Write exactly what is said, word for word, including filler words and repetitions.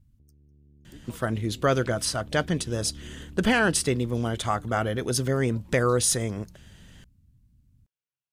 A friend whose brother got sucked up into this. The parents didn't even want to talk about it. It was a very embarrassing